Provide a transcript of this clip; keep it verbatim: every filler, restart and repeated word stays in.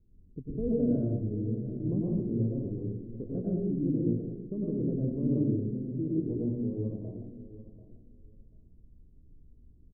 To play that atmosphere, must have been obvious, for every few minutes, somebody had to run in and see if it wasn't four o'clock.